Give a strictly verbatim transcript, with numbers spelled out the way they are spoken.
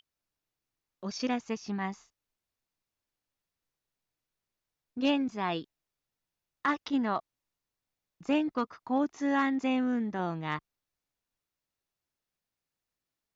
お知らせします。現在、秋の全国交通安全運動が